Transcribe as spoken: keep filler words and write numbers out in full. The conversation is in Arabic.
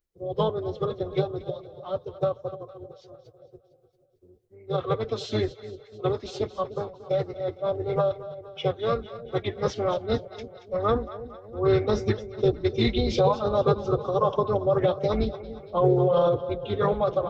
الموضوع بالنسبة لي كان جامد يعني، قعدت بتاع فترة طويلة. أغلبية الصيف أغلبية الصيف حرفيا كنت قاعد هناك بعمل إيه بقى؟ شغال بجيب ناس من على النت، تمام؟ والناس دي بت- بتيجي، سواء أنا بنزل القاهرة آخدهم وأرجع تاني، أو بتجيلي هما تبع